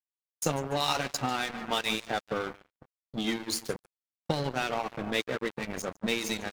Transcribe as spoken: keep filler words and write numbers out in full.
It's a lot of time, money, effort used to pull that off and make everything as amazing as